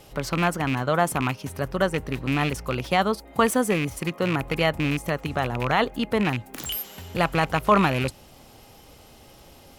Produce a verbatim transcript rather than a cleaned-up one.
personas ganadoras a magistraturas de tribunales colegiados, juezas de distrito en materia administrativa, laboral y penal. La plataforma de los